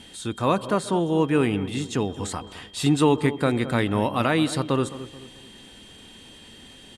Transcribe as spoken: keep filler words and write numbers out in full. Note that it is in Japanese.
川北総合病院理事長補佐、心臓血管外科医の新井悟